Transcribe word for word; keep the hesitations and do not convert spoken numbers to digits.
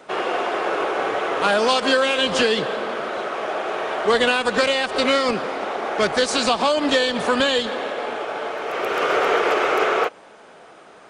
I love your energy. We're going to have a good afternoon, but this is a home game for me.